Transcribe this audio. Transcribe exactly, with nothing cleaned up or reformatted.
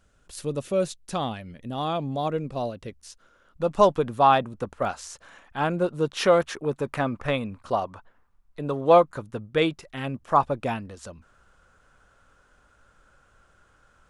For the first time in our modern politics, the pulpit vied with the press, and the, the church with the campaign club, in the work of debate and propagandism.